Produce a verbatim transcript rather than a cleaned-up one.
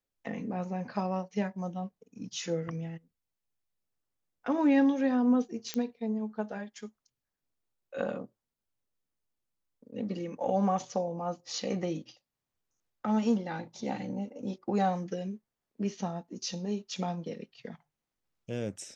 Yani bazen kahvaltı yapmadan içiyorum yani. Ama uyanır uyanmaz içmek hani o kadar çok e, ne bileyim olmazsa olmaz bir şey değil. Ama illaki yani ilk uyandığım bir saat içinde içmem gerekiyor. Evet.